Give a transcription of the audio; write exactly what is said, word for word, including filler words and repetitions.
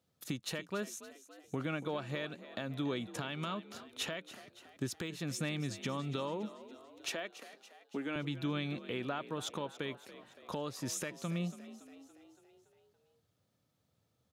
checklist. We're gonna go ahead and do a timeout check. This patient's name is John Doe. Check. We're gonna be doing a laparoscopic cholecystectomy.